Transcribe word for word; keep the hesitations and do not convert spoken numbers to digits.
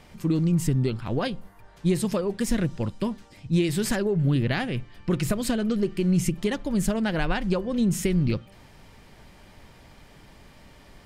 sufrió un incendio en Hawái. Y eso fue algo que se reportó. Y eso es algo muy grave, porque estamos hablando de que ni siquiera comenzaron a grabar, ya hubo un incendio.